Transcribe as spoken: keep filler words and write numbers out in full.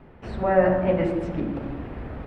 Swear Edestski.